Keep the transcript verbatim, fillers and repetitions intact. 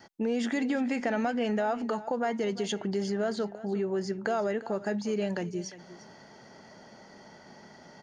mu ijwi ryumvikanamo agahinda bavuga ko bagerageje kugeza ibibazo ku buyobozi bwabo ariko bakabyirengagiza